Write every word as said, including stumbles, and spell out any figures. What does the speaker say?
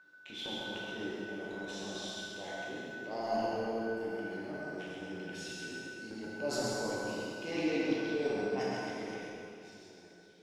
qui sont contrôlés à la connaissance du parquet par un élément que je viens de citer. Il n'est pas encore dit quel est l'auteur matériel.